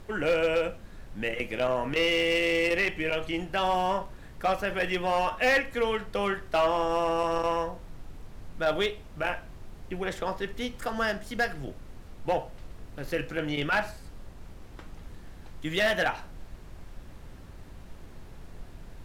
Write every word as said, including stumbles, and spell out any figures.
Mes grands-mères et puis en dedans, quand ça fait du vent, elle croule tout le temps. Ben oui, ben, il voulait chanter petite comme un petit bagou. Bon, ben c'est le premier mars. Tu viendras.